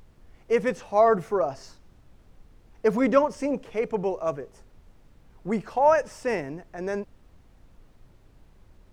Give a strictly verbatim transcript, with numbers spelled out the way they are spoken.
if it's hard for us, if we don't seem capable of it, we call it sin, and then